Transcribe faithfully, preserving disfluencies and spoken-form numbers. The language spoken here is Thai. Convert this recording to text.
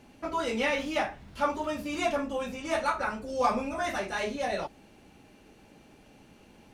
ทำตัวอย่างเงี้ยไอ้เหี้ยทำตัวเป็นซีเรียสทำตัวเป็นซีเรียสรับหลังกูอ่ะมึงก็ไม่ใส่ใจเหี้ยอะไรหรอก